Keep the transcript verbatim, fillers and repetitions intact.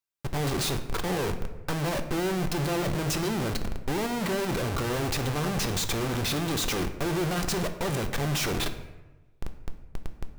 deposits of coal, and their own development in England long gave a great advantage to English industry over that of other countries.